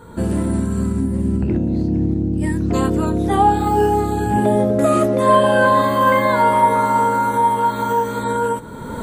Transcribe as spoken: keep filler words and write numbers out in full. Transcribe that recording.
You never know.